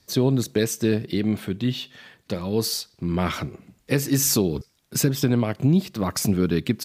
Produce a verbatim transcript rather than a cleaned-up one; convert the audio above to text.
das Beste eben für dich draus machen. Es ist so, selbst wenn der Markt nicht wachsen würde, gibt